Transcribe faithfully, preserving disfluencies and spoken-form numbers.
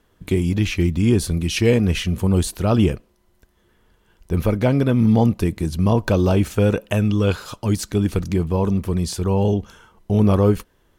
Geidische Ideas und Geschehnissen von Australien. Dem vergangenen Montag ist Malka Leifer endlich ausgeliefert geworden von Israel ohne Rauf